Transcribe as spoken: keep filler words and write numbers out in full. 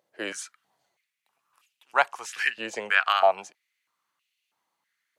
who's recklessly using their arms